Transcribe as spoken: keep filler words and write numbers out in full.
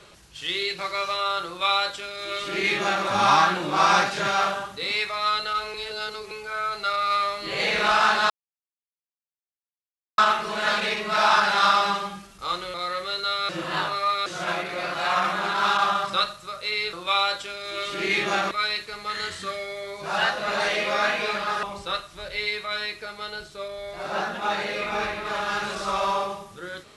Shri Bhagavan Uvacha Shri Bhagavan Uvacha Devanam Yadanunganam Devanam Yadanunganam Anuvarmana Sattva Eva Uvacha Shri Bhagavaika Manaso Sattva Evaika Manaso Sattva Evaika Manaso